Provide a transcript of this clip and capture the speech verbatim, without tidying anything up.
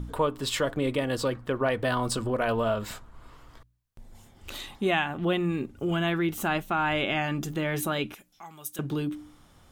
quote that struck me again as like the right balance of what I love. Yeah, when when I read sci-fi and there's like almost a blue